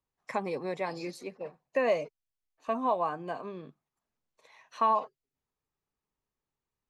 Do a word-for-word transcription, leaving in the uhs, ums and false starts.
看看有没有这样的一个机会。对，很好玩的，嗯。好，